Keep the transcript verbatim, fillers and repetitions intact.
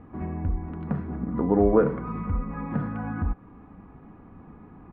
the little whip.